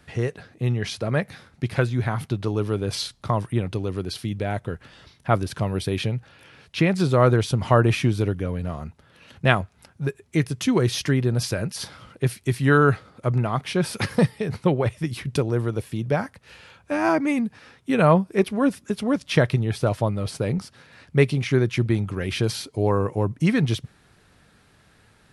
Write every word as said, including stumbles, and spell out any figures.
pit in your stomach because you have to deliver this, you know, deliver this feedback or have this conversation, chances are there's some heart issues that are going on. Now, th- it's a two-way street in a sense. If if you're obnoxious in the way that you deliver the feedback, I mean, you know, it's worth it's worth checking yourself on those things, making sure that you're being gracious or or even just